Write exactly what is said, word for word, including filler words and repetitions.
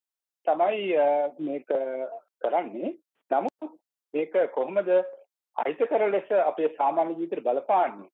තමයි මේක කරන්නේ. නමුත් ඒක කොහොමද අහිතකර ලෙස අපේ සාමාන්‍ය ජීවිතේට බලපාන්නේ